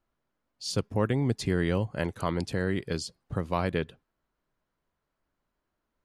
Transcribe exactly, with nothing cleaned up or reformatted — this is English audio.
Supporting material and commentary is provided.